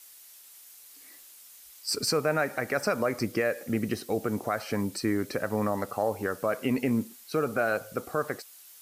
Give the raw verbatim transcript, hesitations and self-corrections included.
So, so then I, I guess I'd like to get maybe just open question to to everyone on the call here, but in, in sort of the, the perfect